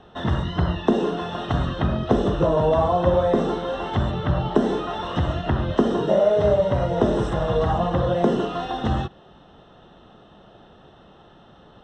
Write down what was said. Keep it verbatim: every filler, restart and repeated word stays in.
Go all the way.